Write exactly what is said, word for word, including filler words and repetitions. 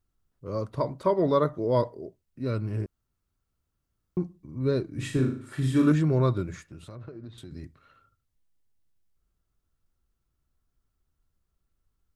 Ya tam tam olarak o, o- yani ve işte fizyolojim ona dönüştü. Sana öyle söyleyeyim.